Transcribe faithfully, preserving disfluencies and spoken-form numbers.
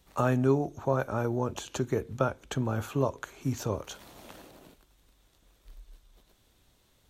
I know why I want to get back to my flock, he thought.